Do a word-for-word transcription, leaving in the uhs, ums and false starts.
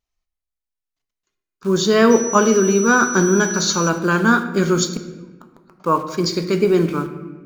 Poseu oli d'oliva en una cassola plana i rosteu-lo a poc a poc fins que quedi ben ros.